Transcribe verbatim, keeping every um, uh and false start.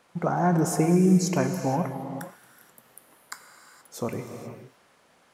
to add the same style for sorry